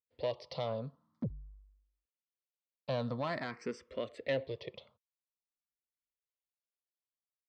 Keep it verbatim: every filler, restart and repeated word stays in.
plots time, and the y-axis plots amplitude.